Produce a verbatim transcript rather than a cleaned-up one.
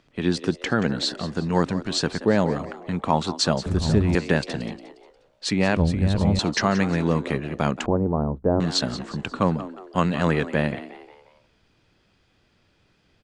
It is the terminus of the Northern Pacific Railroad and calls itself the City of Destiny. Seattle is also charmingly located about twenty miles down the sound from Tacoma on Elliott Bay.